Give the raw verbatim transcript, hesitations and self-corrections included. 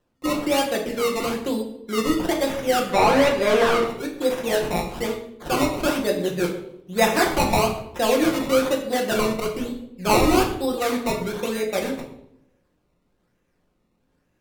कृपया प्रतिवेदनं निरीक्षकस्य बाल्यवेलाम् इत्यस्य साक्ष्यं समुत्परिदद्युः। यः सः चौर्यविशेषज्ञदलं प्रति दानात् पूर्वं तद्विषये पठितम्।